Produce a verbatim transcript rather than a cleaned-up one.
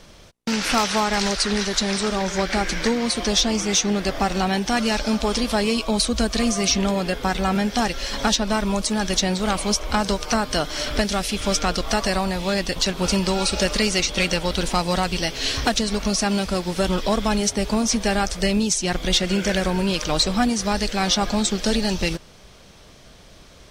În favoarea moțiunii de cenzură au votat două sute șaizeci și unu de parlamentari, iar împotriva ei o sută treizeci și nouă de parlamentari. Așadar, moțiunea de cenzură a fost adoptată. Pentru a fi fost adoptată erau nevoie de cel puțin două sute treizeci și trei de voturi favorabile. Acest lucru înseamnă că guvernul Orban este considerat demis, iar președintele României, Klaus Iohannis, va declanșa consultările în perioada